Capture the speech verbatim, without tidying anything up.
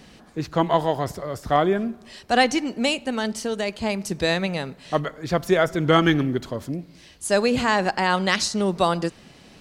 Ich komme auch aus Australien. But I didn't meet them until they came to Birmingham. Aber ich habe sie erst in Birmingham getroffen. So we have our national bond.